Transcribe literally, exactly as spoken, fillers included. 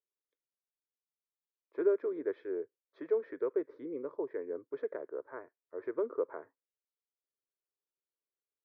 值得注意的是，其中许多被提名的候选人不是改革派，而是温和派。